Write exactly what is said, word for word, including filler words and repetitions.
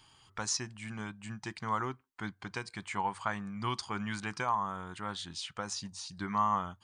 passer d'une, d'une techno à l'autre, peut, peut-être que tu referas une autre newsletter. Euh, tu vois, je ne sais pas si, si demain,